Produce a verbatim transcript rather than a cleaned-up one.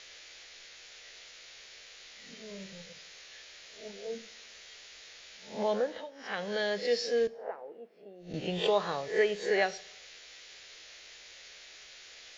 嗯，我们通常呢就是早一期已经做好这一次要